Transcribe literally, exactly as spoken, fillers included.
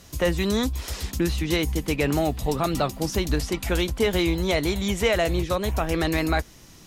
États-Unis. Le sujet était également au programme d'un conseil de sécurité réuni à l'Élysée à la mi-journée par Emmanuel Macron.